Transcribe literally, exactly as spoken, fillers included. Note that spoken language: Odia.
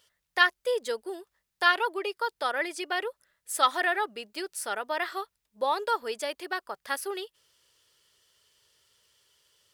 ତାତି ଯୋଗୁଁ ତାରଗୁଡ଼ିକ ତରଳି ଯିବାରୁ ସହରର ବିଦ୍ୟୁତ୍ ସରବରାହ ବନ୍ଦ ହୋଇଯାଇଥିବା କଥା ଶୁଣି